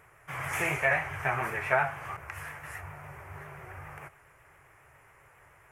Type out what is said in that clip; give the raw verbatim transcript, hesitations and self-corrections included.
Sem pé, então vamos deixar.